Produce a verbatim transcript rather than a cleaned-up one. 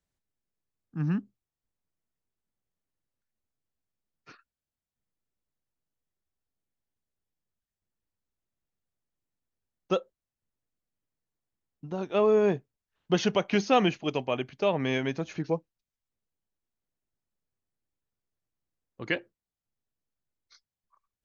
Mhm. Da- d'ac- Ah ouais, ouais. Bah, je sais pas que ça, mais je pourrais t'en parler plus tard. Mais, mais toi, tu fais quoi? Ok.